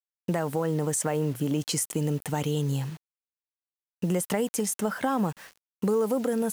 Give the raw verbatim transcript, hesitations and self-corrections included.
довольного своим величественным творением. Для строительства храма было выбрано